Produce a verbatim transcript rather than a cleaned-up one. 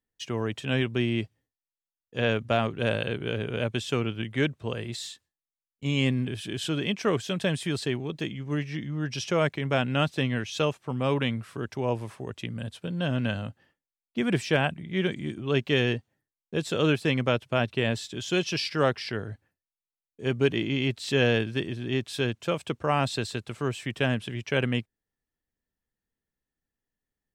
story. Tonight will be uh, about uh, an episode of The Good Place. And so the intro, sometimes people say, "What? Well, you were you were just talking about nothing or self-promoting for twelve or fourteen minutes." But no, no, give it a shot. You don't you, like. Uh, that's the other thing about the podcast. So it's a structure, uh, but it's uh, it's uh, tough to process it the first few times if you try to make